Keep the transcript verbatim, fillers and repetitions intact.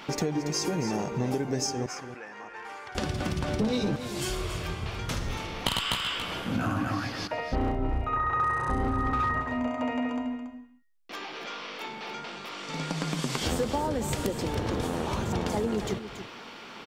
Il tuo di missioni, ma non dovrebbe essere un problema. No, no. The ball is splitting. I'm telling you to